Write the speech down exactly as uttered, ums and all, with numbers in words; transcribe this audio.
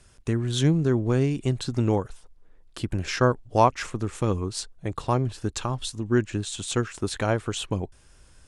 They resumed their way into the north, keeping a sharp watch for their foes, and climbing to the tops of the ridges to search the sky for smoke.